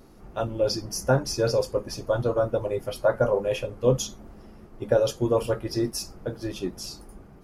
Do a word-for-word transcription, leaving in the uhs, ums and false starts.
En les instàncies els participants hauran de manifestar que reuneixen tots i cadascun dels requisits exigits.